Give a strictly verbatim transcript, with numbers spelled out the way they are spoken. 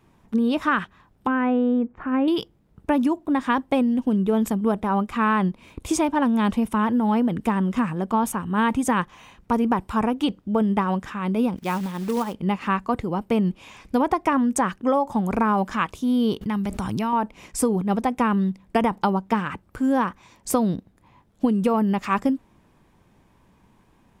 นี้ค่ะไปใช้ประยุกต์นะคะเป็นหุ่นยนต์สำรวจดาวอังคารที่ใช้พลังงานไฟฟ้าน้อยเหมือนกันค่ะแล้วก็สามารถที่จะปฏิบัติภารกิจบนดาวอังคารได้อย่างยาวนานด้วยนะคะก็ถือว่าเป็นนวัตกรรมจากโลกของเราค่ะที่นำไปต่อยอดสู่นวัตกรรมระดับอวกาศเพื่อส่งหุ่นยนต์นะคะขึ้น